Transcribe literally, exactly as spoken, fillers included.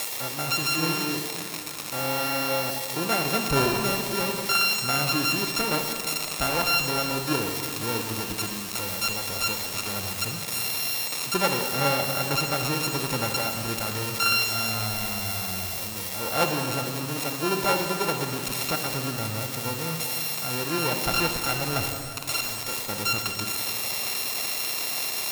mahasiswa benar kan tuh mahasiswa kalau salah bawa mobil ya bisa bikin surat masuk segala macam. Coba deh anda sekarang coba kita baca beritanya. Oh belum bisa menentukan, gue lupa itu udah berdesak atau gimana. Pokoknya akhirnya ya tapi tekanan lah pada satu titik.